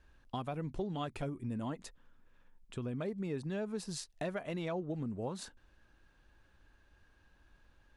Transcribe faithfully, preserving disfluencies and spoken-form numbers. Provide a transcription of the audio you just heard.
I've had 'em pull my coat in the night, till they made me as nervous as ever any old woman was.